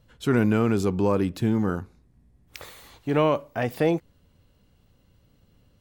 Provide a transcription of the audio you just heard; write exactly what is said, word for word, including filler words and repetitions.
sort of known as a bloody tumor? You know, I think